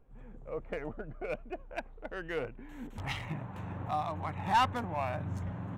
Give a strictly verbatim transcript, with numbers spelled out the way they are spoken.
Okay, we're good. We're good. uh, what happened was,